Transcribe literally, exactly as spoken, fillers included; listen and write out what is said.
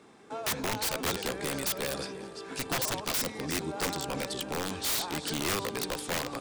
Sabe que alguém me espera, que consta que passa comigo tantos momentos bons e que eu, da mesma forma,